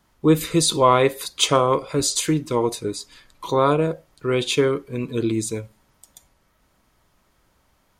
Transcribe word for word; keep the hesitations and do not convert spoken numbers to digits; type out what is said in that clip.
With his wife, Chow has three daughters: Clara, Rachel, and Eliza.